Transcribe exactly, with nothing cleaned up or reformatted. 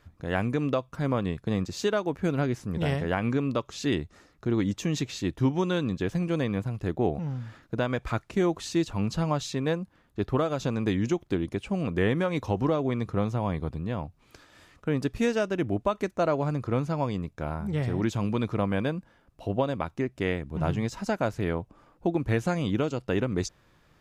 그러니까 양금덕 할머니, 그냥 이제 씨라고 표현을 하겠습니다. 예. 그러니까 양금덕 씨, 그리고 이춘식 씨 두 분은 이제 생존해 있는 상태고, 음. 그 다음에 박혜옥 씨, 정창화 씨는 이제 돌아가셨는데 유족들 이렇게 총 네 명이 거부를 하고 있는 그런 상황이거든요. 그럼 이제 피해자들이 못 받겠다라고 하는 그런 상황이니까 예. 이제 우리 정부는 그러면은 법원에 맡길게, 뭐 나중에 음. 찾아가세요. 혹은 배상이 이뤄졌다 이런 메시지.